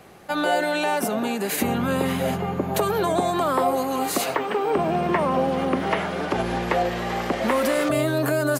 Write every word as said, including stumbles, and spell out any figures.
Mä rullar som i de filmer. Tu nu mă auzi. Nu te mint când